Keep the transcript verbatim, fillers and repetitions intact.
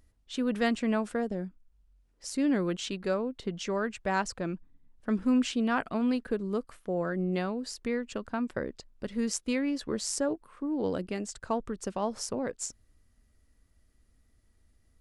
She would venture no further. Sooner would she go to George Bascombe, from whom she not only could look for no spiritual comfort, but whose theories were so cruel against culprits of all sorts.